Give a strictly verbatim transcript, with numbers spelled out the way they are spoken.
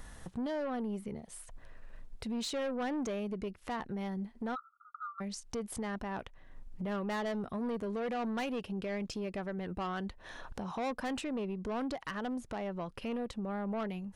no uneasiness. To be sure, one day the big fat man, not did snap out, "No, madam, only the Lord Almighty can guarantee a government bond. The whole country may be blown to atoms by a volcano tomorrow morning."